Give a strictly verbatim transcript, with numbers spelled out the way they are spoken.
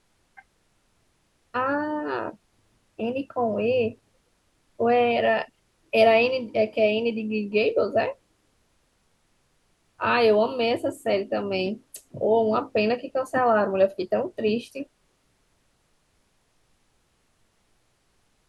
Ah, N com E? Ou era, era N, é que é N de Green Gables, é? Ah, eu amei essa série também. Oh, uma pena que cancelaram, mulher. Fiquei tão triste.